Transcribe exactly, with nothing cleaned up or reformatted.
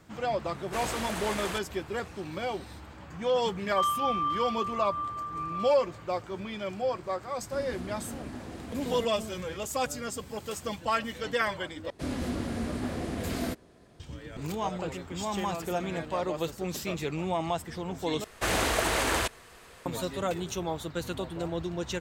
Vreau, dacă vreau să mă îmbolnăvesc, e dreptul meu, eu mi-asum, eu mă duc la mort, dacă mâine mor, dacă asta e, mi-asum. Nu vă luați de noi, lăsați-ne să protestăm painică, de-aia am venit. Nu am, nu am mască la mine, pare rău, vă spun sincer, nu am mască și eu nu folosesc. Am săturat, nici eu m-am săturat, peste tot unde mă duc mă cer